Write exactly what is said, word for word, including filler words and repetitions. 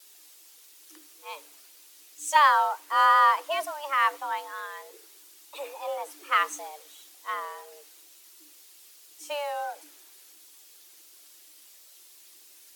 Okay. So, uh, here's what we have going on in this passage. Um, to